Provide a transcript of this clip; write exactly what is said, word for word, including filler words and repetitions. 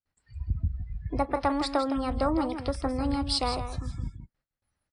Да потому что у меня дома никто со мной не общается.